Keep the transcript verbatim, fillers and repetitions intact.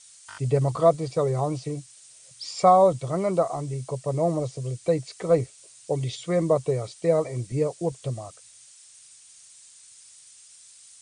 Die Demokratiese Alliansie sal dringende aan die Kopanong munisipaliteit skryf om die swembad te herstel en weer oop te maak.